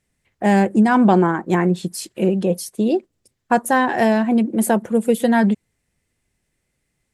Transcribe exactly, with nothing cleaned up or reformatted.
Ee, inan bana yani hiç e, geç değil. Hatta e, hani mesela profesyonel